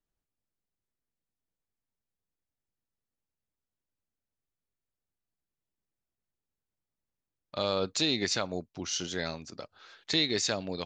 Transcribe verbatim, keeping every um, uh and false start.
呃，这个项目不是这样子的。这个项目的